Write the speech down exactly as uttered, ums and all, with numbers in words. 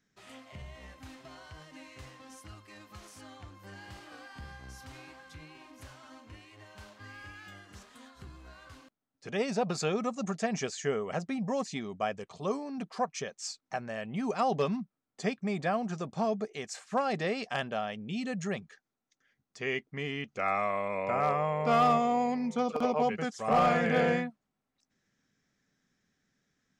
Everybody's looking for something. Sweet dreams are made of these. Today's episode of The Pretentious Show has been brought to you by the Cloned Crotchets and their new album, Take Me Down to the Pub, It's Friday and I Need a Drink. Take me down, down, down to the pub, it's Friday.